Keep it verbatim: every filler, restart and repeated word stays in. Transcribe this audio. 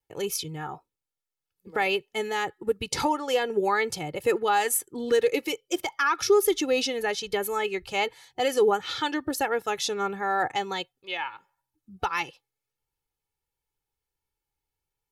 at least you know. Right. right? And that would be totally unwarranted. If it was literally, if it, if the actual situation is that she doesn't like your kid, that is a one hundred percent reflection on her and like, yeah, bye.